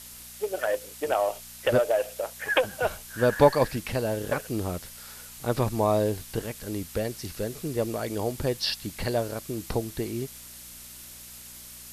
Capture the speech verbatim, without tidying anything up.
Reiten, genau. Kellergeister. Wer, wer Bock auf die Kellerratten hat, einfach mal direkt an die Band sich wenden. Die haben eine eigene Homepage, die kellerratten punkt de.